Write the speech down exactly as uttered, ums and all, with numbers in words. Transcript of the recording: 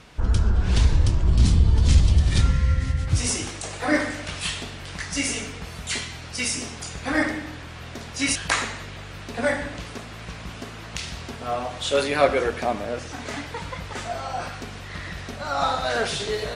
Cece, come here. Cece, Cece, come here. Cece, come here. Well, shows you how good her cum is. uh, oh, there she is.